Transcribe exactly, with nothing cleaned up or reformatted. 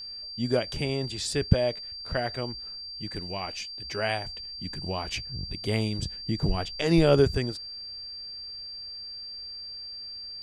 You got cans. You sit back, crack them. You can watch the draft. You can watch the games. You can watch any other thing.